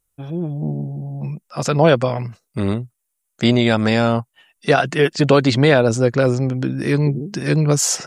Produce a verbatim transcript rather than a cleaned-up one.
Aus Erneuerbaren. Mhm. Weniger, mehr? Ja, deutlich mehr. Das ist ja klar. Das ist irgend, irgendwas